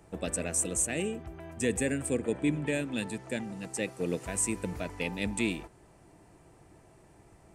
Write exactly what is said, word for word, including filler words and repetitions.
Upacara selesai, jajaran Forkopimda melanjutkan mengecek ke lokasi tempat T M M D.